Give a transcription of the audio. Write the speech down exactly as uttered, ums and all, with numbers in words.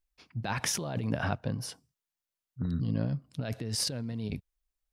backsliding that happens. Mm. You know, like there's so many